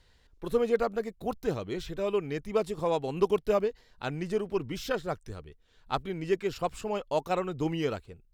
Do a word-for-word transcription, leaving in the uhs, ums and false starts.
প্রথমে যেটা আপনাকে করতে হবে সেটা হল নেতিবাচক হওয়া বন্ধ করতে হবে আর নিজের উপর বিশ্বাস রাখতে হবে। আপনি নিজেকে সবসময় অকারণে দমিয়ে রাখেন।